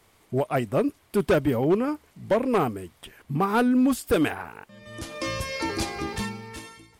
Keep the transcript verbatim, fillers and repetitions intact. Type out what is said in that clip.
وأيضا تتابعون برنامج مع المستمع.